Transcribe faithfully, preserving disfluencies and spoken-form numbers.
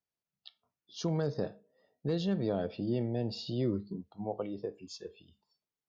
S umata, d ajabi ɣef yiman s yiwet n tmuɣli tafelsafit.